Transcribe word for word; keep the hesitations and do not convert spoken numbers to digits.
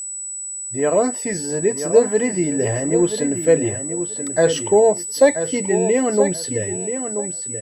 Diɣen tizlit d abrid yelhan i usenfali, acku tettakk tilelli n umeslay.